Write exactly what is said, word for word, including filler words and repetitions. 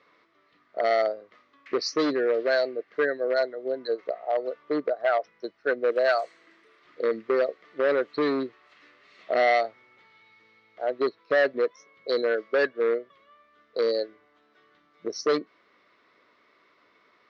uh, the cedar around the trim around the windows. I went through the house to trim it out and built one or two, uh, I guess, cabinets in her bedroom, and the sink